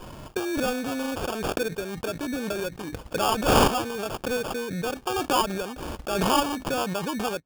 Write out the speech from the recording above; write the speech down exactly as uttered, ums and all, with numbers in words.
तं रङ्गुं संस्कृतं प्रतिबिम्बयति राजस्थानवस्त्रेषु दर्पणकार्यं तथा च बहु भवति।